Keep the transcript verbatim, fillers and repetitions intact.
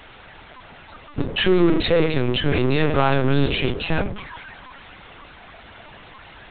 Two taken to a nearby military camp.